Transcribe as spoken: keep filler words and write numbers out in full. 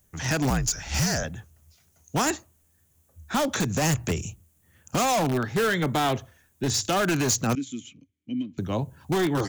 headlines ahead. What? How could that be? Oh, we're hearing about the start of this now. This is a month ago. We're, we're